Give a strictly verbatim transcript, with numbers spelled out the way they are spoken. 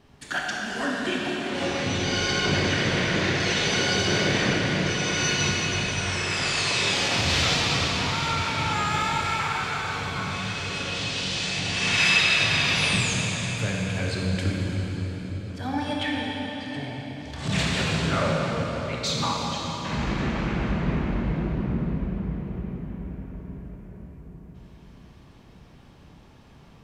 Got to warn people. Phantasm two. It's only a dream. No, it's not.